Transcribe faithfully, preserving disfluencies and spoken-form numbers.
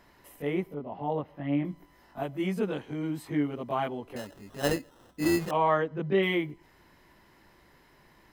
faith or the Hall of Fame, uh, these are the who's who of the Bible characters, right? These are the big